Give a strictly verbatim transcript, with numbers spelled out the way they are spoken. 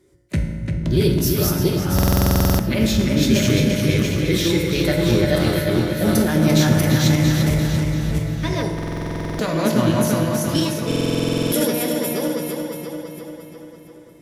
Lebensfragen. Menschen, Menschengeschichte, Peter Kier und Anja Schneider. Hallo. Donnerstag.